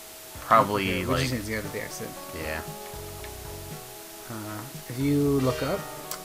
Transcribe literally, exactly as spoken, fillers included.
Probably, okay, we like... We just need to go to the exit. Yeah. Uh, if you look up,